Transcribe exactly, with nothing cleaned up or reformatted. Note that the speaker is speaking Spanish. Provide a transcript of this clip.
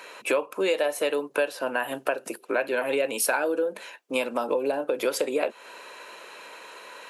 Yo pudiera ser un personaje en particular, yo no sería ni Sauron, ni el Mago Blanco, yo sería